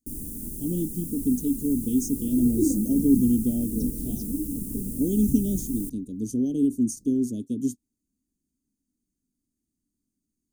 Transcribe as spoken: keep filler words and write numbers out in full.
How many people can take care of basic animals other than a dog or a cat? Or anything else you can think of. There's a lot of different skills like that. Just